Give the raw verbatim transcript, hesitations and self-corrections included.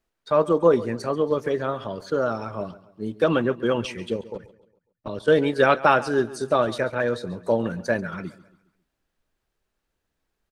操作过，以前操作过非常好色啊，哈，你根本就不用学就会，哦，所以你只要大致知道一下它有什么功能在哪里。